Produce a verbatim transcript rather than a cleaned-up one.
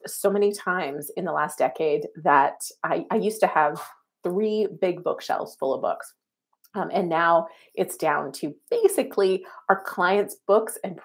so many times in the last decade that I, I used to have three big bookshelves full of books. Um, and now it's down to basically our clients' books and